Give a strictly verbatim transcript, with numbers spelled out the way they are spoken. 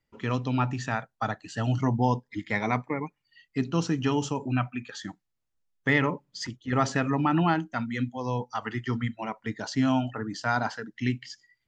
quiero automatizar para que sea un robot el que haga la prueba, entonces yo uso una aplicación. Pero si quiero hacerlo manual, también puedo abrir yo mismo la aplicación, revisar, hacer clics